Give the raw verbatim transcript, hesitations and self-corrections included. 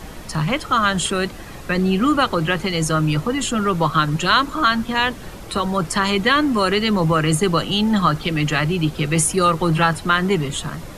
متحد خواهند شد و نیرو و قدرت نظامی خودشون رو با هم جمع خواهند کرد تا متحداً وارد مبارزه با این حاکم جدیدی که بسیار قدرتمنده بشن.